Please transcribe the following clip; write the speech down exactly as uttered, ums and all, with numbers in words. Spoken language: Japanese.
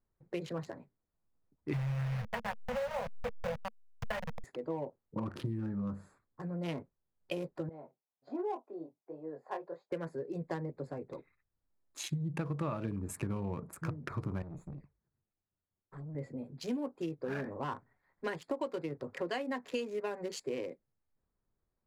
合併しましたね。えー、だからそれをちょっとですけど、あ、気になります。あのね、えー、っとね、ジモティっていうサイト知ってます？インターネットサイト。聞いたことはあるんですけど、使ったことないですね。うん、あのですね、ジモティというのは、はい、まあ一言で言うと巨大な掲示板でして、